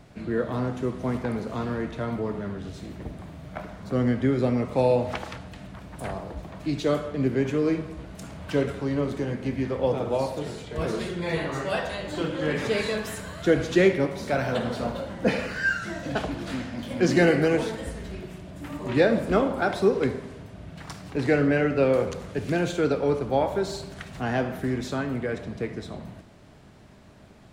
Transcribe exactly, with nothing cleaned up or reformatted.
We are honored to appoint them as honorary town board members this evening. So what I'm going to do is I'm going to call uh, each up individually. Judge Polino is going to give you the oath of office. What's your name? What? Judge Jacobs. Judge Jacobs. Got ahead of myself. is going to administer. Yeah, no, absolutely. Is going to administer the administer the oath of office. I have it for you to sign. You guys can take this home.